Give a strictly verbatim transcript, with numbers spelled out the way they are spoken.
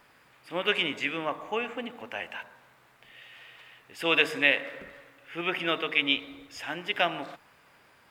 その時に自分はこういうふうに答えた。そうですね、吹雪の時にさんじかんも